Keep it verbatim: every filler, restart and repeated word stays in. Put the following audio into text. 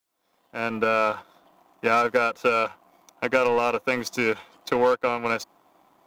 and uh, yeah, I've got uh, I got a lot of things to to work on when I